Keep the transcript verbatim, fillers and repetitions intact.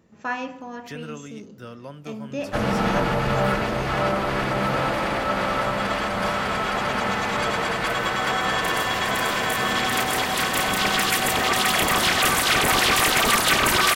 five four three Generally, C. the London and they